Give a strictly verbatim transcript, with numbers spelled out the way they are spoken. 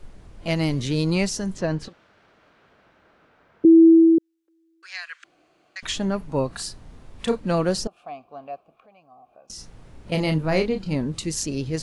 An ingenious and sensible. We had a collection of books, took notice of Franklin at the printing office, and invited him to see his